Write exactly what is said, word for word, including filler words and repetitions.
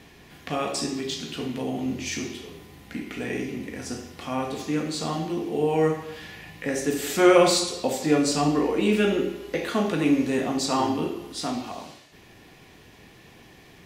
parts in which the trombone should be playing as a part of the ensemble or as the first of the ensemble, or even accompanying the ensemble somehow.